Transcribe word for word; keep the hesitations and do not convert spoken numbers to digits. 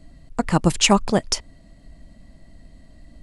A cup of chocolate.